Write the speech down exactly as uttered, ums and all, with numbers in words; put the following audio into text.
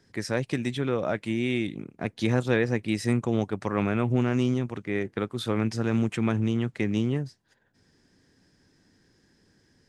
Que sabes que el dicho lo, aquí, aquí es al revés, aquí dicen como que por lo menos una niña, porque creo que usualmente salen mucho más niños que niñas.